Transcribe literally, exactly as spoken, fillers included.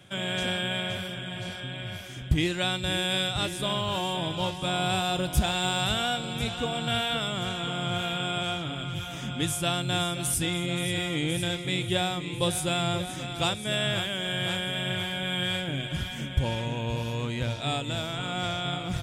پیرن عزامو برتن میکنم، میزنم سینه میگم بازم غمه، پای علم